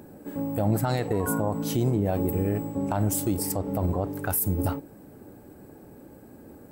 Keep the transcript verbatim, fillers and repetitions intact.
명상에 대해서 긴 이야기를 나눌 수 있었던 것 같습니다.